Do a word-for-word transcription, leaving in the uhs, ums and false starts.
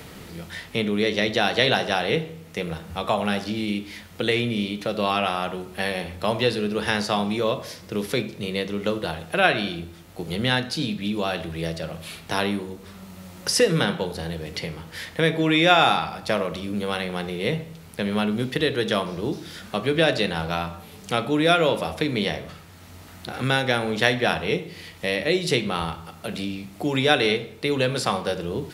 ဟင်းလူတွေကရိုက်ကြရိုက်လာကြတယ်တင်မလားအကောင်လိုက်ကြီးပလိန်ကြီးထွက်သွားတာတို့အဲခေါင်းပြက်ဆိုလို့သူတို့ဟန်ဆောင်ပြီးတော့သူတို့ fake နေနေသူတို့လောက်တာတယ်အဲ့ဒါတွေကိုများများကြည့်ပြီးသွားတဲ့လူတွေကကြတော့ဒါတွေကိုအစစ်အမှန်ပုံစံနဲ့ပဲထင်ပါဒါပေမဲ့ကိုရီးယားကြတော့ဒီမြန်မာနိုင်ငံမှာနေတယ်မြန်မာလူမျိုးဖြစ်တဲ့အတွက်ကြောင့်မလို့ပြောပြကျင်တာကကိုရီးယားတော့ fake မရိုက်ဘူးအမှန်ကန်ကိုရိုက်ပြတယ်အဲအဲ့ဒီအချိန်မှာဒီကိုရီးယားလည်းတရုတ်လည်းမဆောင်တတ်သလို